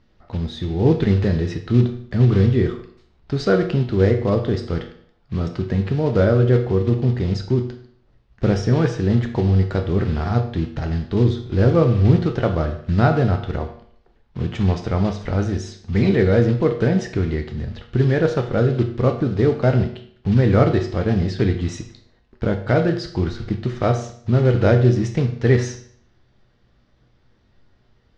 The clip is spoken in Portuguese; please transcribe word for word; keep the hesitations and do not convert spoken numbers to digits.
Como se o outro entendesse tudo, é um grande erro. Tu sabe quem tu é e qual a tua história, mas tu tem que moldar ela de acordo com quem escuta. Para ser um excelente comunicador nato e talentoso, leva muito trabalho, nada é natural. Vou te mostrar umas frases bem legais e importantes que eu li aqui dentro. Primeiro, essa frase do próprio Dale Carnegie. O melhor da história nisso, ele disse: para cada discurso que tu faz, na verdade existem três.